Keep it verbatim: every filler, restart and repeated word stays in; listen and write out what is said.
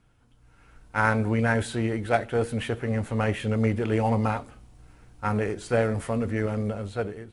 And we now see exact earth and shipping information immediately on a map, and it's there in front of you, and as I said, it is